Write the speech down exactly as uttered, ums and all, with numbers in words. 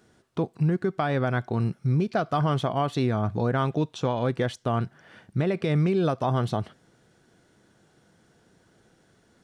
nykypäivänä, kun mitä tahansa asiaa voidaan kutsua oikeastaan melkein millä tahansa